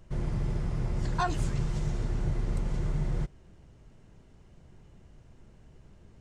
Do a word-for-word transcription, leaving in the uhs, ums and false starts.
I'm free.